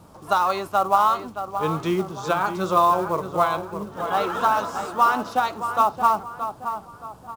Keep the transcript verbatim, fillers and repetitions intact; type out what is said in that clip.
That is that one? Indeed, that is all but one. Like that swan-shaped stopper.